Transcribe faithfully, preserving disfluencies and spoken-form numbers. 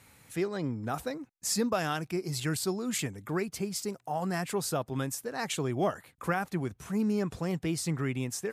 Feeling nothing? Symbiotica is your solution to great-tasting, all-natural supplements that actually work. Crafted with premium plant-based ingredients, they're